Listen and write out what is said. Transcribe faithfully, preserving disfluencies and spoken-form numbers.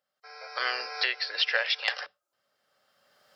I'm Duke's in this trash can.